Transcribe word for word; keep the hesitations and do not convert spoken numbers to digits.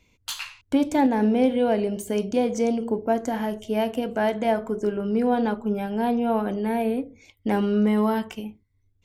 Peter na Mary walimsaidia Jane kupata haki yake baada ya kudhulumiwa na kunyang'anywa wanaye na mume wake.